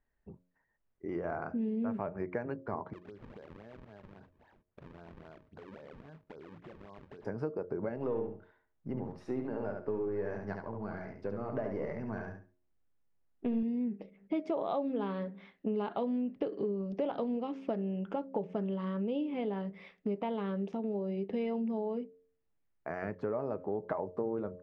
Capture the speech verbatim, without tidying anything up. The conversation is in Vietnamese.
Thì à, đa Ừ. phần thì các nước ngọt thì tôi để mấy mà, mà, mà, mà tự để nó tự cho ngon, tự sản xuất là tự bán luôn. Với một xíu nữa là tôi à, nhập ở ngoài cho nó đa dạng mà. Ừ. Thế chỗ ông là là ông tự, tức là ông góp phần góp cổ phần làm ấy, hay là người ta làm xong rồi thuê ông thôi? À chỗ đó là của cậu tôi làm